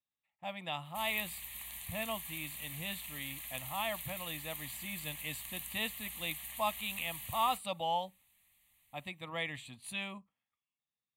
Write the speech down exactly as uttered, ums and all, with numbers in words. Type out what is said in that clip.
having the highest penalties in history and higher penalties every season is statistically fucking impossible. I think the Raiders should sue.